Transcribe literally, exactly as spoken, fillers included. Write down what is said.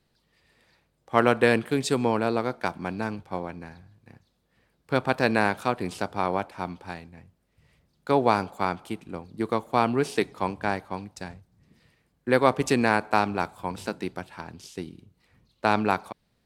พอเราเดินครึ่งชั่วโมงแล้วเราก็กลับมานั่งภาวนานะเพื่อพัฒนาเข้าถึงสภาวะธรรมภายในก็วางความคิดลงอยู่กับความรู้สึกของกายของใจเรียกว่าพิจารณาตามหลักของสติปัฏฐานสี่ตามหลัก